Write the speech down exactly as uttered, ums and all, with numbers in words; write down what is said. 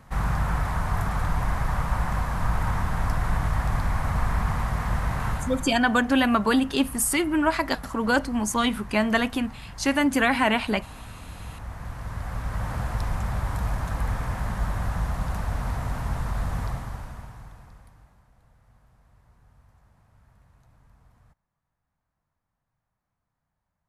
شفتي انا برضو لما بقولك ايه، في الصيف بنروح حاجة خروجات ومصايف والكلام ده، لكن شتا انت رايحة رحلة.